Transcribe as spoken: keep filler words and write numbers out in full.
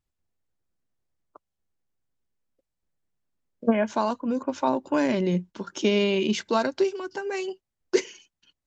É, fala comigo que eu falo com ele, porque explora tua irmã também.